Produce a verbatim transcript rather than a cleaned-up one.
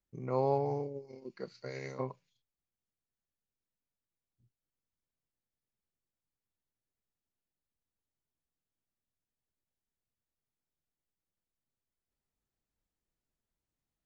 No, qué feo.